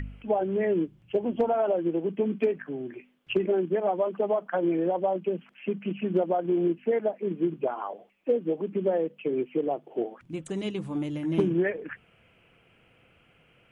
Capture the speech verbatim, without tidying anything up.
Banengi sokutholakala nje ukuthi umpedluli thina njengabantu abakhangelela abantu sithi sizabalungisela izindawo ezokuthi bayethengisela khona. Ligcine livumelene